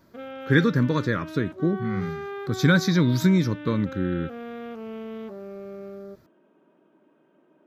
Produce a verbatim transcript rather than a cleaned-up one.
그래도 덴버가 제일 앞서 있고 음. 또 지난 시즌 우승이 줬던 그